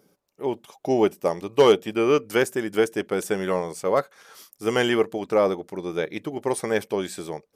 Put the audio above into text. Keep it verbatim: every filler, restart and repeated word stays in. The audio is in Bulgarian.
от клубовете там, да дойдат и да дадат двеста или двеста и петдесет милиона за Салах, за мен Ливърпул трябва да го продаде. И тук въпросът не е в този сезон.